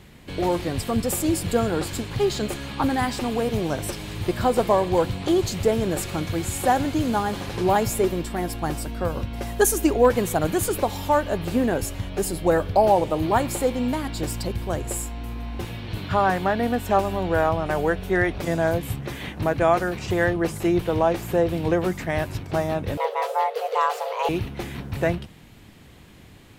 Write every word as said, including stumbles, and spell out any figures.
Organs from deceased donors to patients on the national waiting list. Because of our work, each day in this country, seventy-nine life-saving transplants occur. This is the Organ Center. This is the heart of UNOS. This is where all of the life-saving matches take place. Hi, my name is Helen Morrell and I work here at UNOS. My daughter Sherry received a life-saving liver transplant in November two thousand eight. Thank you.